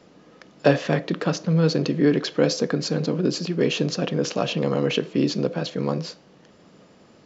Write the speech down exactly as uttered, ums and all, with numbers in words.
Affected customers interviewed expressed their concerns over the situation, citing the slashing of membership fees in the past few months.